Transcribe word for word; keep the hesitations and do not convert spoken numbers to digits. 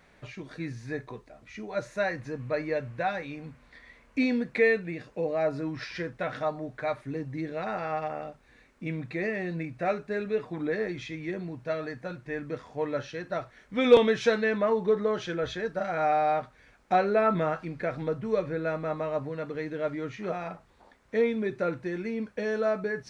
שהוא חיזק אותם, שהוא עשה את זה בידיים, אם כן לכאורה זהו שטח המוקף לדירה, אם כן ניטלטל וכולי, שיהיה מותר לטלטל בכל השטח, ולא משנה מהו גודלו של השטח. למה, אם כך מדוע ולמה אמר רב הונא ברי דרב יהושע, אין מטלטלים אלא בצ...